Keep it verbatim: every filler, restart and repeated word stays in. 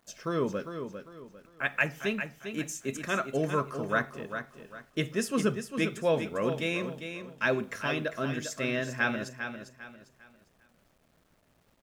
It's true, but, true, but I, I think I think it's it's, it's kind of overcorrected. If this was if a this was Big twelve, Big twelve road, game, road game, I would kind of understand, understand having us having us having us.